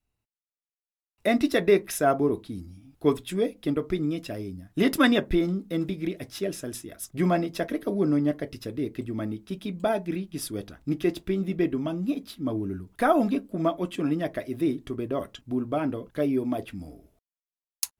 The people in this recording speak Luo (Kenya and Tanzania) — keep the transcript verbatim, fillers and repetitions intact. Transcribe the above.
En tich adek saa aboro okinyi. Koth chwe kendo piny ng'ich ahinya. Liet manie piny en digri achiel Celsius. Jumani chakre kawuono nyaka tich adek jumani kik ibagri gi sweta nikech piny dhi bedo mang'ich mawuololo. Ka onge kuma ochuno ni nyaka idhi to bed ot, bul bando ka iyo mach moo.